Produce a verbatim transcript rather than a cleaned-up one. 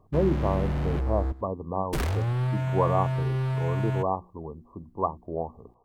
Many times they pass by the mouths of deep Warapas or little affluents with black waters.